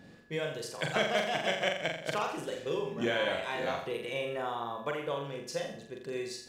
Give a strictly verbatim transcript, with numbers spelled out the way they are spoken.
beyond the stock. Stock is like boom, right? Yeah, yeah, I, I yeah. loved it, and uh, but it all made sense because